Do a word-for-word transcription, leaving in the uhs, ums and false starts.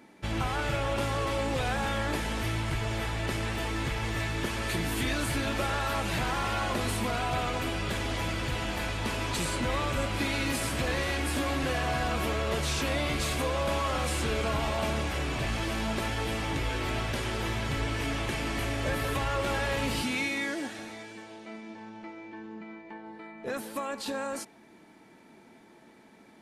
If I just